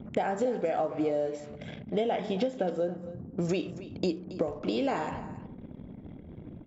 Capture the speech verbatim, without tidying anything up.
The answer is very obvious. And then like he just doesn't read it properly lah.